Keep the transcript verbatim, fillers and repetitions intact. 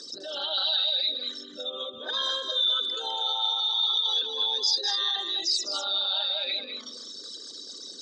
died, the wrath of God was satisfied.